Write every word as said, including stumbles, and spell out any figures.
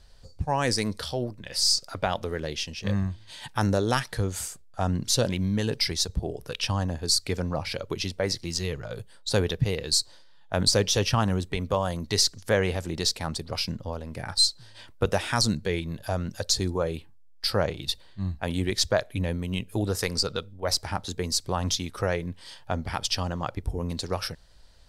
surprising coldness about the relationship mm. and the lack of um, certainly military support that China has given Russia, which is basically zero, so it appears. Um, so, so China has been buying disc, very heavily discounted Russian oil and gas, but there hasn't been um, a two-way trade. Mm. Uh, you'd expect, you know, I mean, all the things that the West perhaps has been supplying to Ukraine, um, perhaps China might be pouring into Russia.